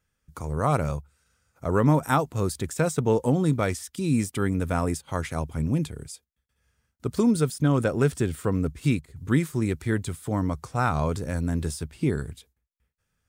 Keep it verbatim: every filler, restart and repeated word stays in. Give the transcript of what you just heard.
Colorado, a remote outpost accessible only by skis during the valley's harsh alpine winters. The plumes of snow that lifted from the peak briefly appeared to form a cloud and then disappeared.